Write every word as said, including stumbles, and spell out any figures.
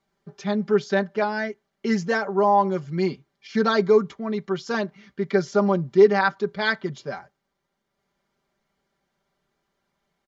ten percent guy, is that wrong of me? Should I go twenty percent because someone did have to package that?